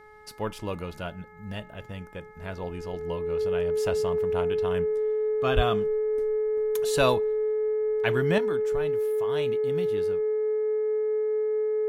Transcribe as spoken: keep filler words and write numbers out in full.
sports logos dot net, I think, that has all these old logos that I obsess on from time to time. But, um, so I remember trying to find images of